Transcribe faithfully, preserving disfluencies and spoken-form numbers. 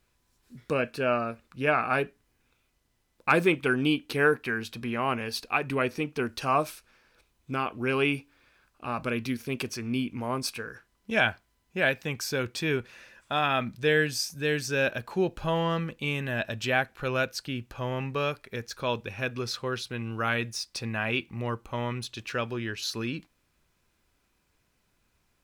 But, uh, yeah, I I think they're neat characters, to be honest. I, do I think they're tough? Not really. Uh, but I do think it's a neat monster. Yeah. Yeah, I think so, too. Um, there's there's a, a cool poem in a, a Jack Prelutsky poem book. It's called The Headless Horseman Rides Tonight, More Poems to Trouble Your Sleep.